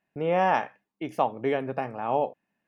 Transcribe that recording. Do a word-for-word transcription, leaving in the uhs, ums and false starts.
เนี่ยอีกสองเดือนจะแต่งแล้ว